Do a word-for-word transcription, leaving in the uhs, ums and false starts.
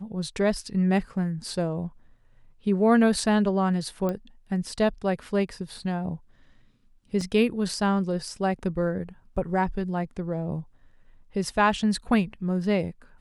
was dressed in Mechlin so. He wore no sandal on his foot, and stepped like flakes of snow. His gait was soundless like the bird, but rapid like the roe. His fashions quaint, mosaic,